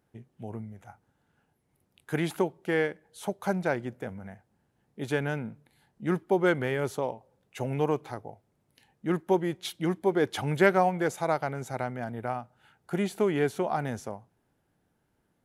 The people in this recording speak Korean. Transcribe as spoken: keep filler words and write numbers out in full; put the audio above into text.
모릅니다. 그리스도께 속한 자이기 때문에 이제는 율법에 매여서 종노릇하고 율법이, 율법의 정죄 가운데 살아가는 사람이 아니라 그리스도 예수 안에서